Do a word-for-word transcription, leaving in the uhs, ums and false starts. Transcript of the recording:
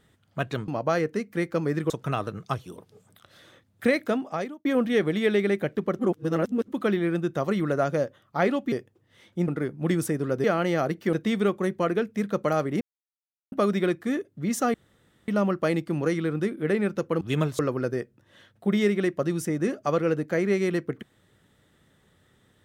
மற்றும் அபாயத்தை கிரேக்கம் எதிர்கொள்ள சொக்கநாதன் ஆகியோர். கிரேக்கம் ஐரோப்பிய ஒன்றிய வெளியெல்லைகளை கட்டுப்படுத்துவதிலிருந்து தவறியுள்ளதாக ஐரோப்பிய இன்று முடிவு செய்துள்ளது. ஆணைய அறிக்கையோட தீவிர குறைபாடுகள் தீர்க்கப்படாவிடி பகுதிகளுக்கு விசா இல்லாமல் பயணிக்கும் முறையிலிருந்து இடைநிறுத்தப்படும் விமல் சொல்ல உள்ளது. குடியேறிகளை பதிவு செய்து அவர்களது கைரேகைகளை பெற்று